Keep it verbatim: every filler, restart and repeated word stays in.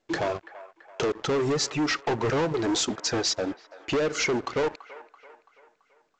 to to jest już ogromnym sukcesem, pierwszym krokiem